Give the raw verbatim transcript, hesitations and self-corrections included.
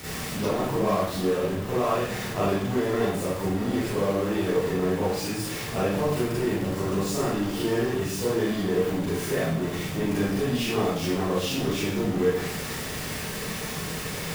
dalla Croatia del Polare alle due e mezza con Mirko Lavorero e My Boxes, alle quattro e trenta con Rossani Michele e Storie Libere punto effe emme, mentre il tredici maggio in Ava cinquecentodue